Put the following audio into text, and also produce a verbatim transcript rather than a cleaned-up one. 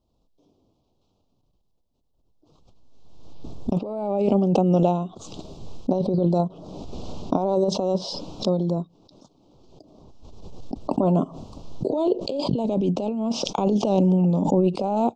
Después va a ir aumentando la, la dificultad. Ahora dos a dos de vuelta. Bueno, ¿cuál es la capital más alta del mundo, ubicada